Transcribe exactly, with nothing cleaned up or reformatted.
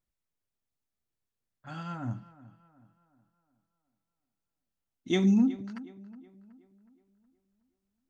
Ah, eu nunca.